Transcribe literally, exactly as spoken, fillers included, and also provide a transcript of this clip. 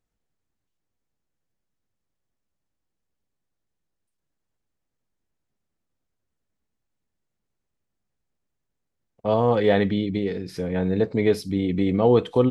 اه يعني بي بي يعني let me guess بي بيموت كل